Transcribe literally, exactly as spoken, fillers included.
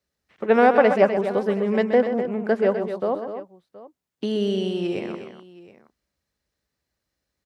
Porque no me parecía justo, o sea, en mi mente nunca ha sido justo. Y